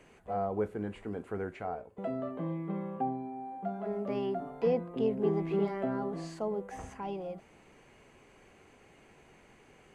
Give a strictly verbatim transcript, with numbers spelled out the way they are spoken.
uh, with an instrument for their child. When they did give me the piano, I was so excited.